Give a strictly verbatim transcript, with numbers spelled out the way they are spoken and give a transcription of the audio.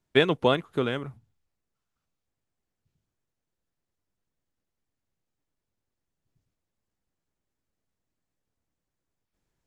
Vendo o Pânico, que eu lembro.